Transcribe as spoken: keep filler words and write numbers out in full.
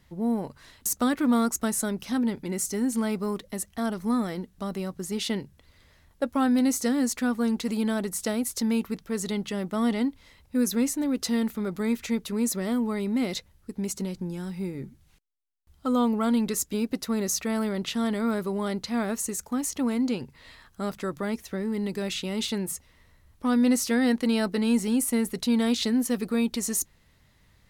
war, despite remarks by some cabinet ministers labelled as out of line by the opposition. The Prime Minister is travelling to the United States to meet with President Joe Biden, who has recently returned from a brief trip to Israel where he met with Mister Netanyahu. A long-running dispute between Australia and China over wine tariffs is close to ending after a breakthrough in negotiations. Prime Minister Anthony Albanese says the two nations have agreed to suspend